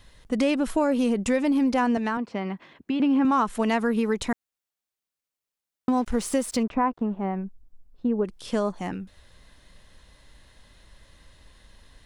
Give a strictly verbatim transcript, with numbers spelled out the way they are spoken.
The day before, he had driven him down the mountain, beating him off whenever he returned. If the animal persist in tracking him, he would kill him.